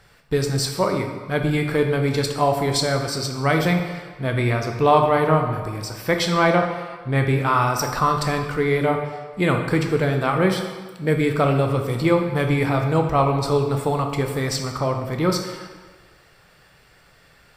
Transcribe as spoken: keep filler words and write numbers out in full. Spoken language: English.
business for you. Maybe you could maybe just offer your services in writing, maybe as a blog writer, maybe as a fiction writer, maybe as a content creator. You know, could you go down that route? Maybe you've got a love of video. Maybe you have no problems holding a phone up to your face and recording videos.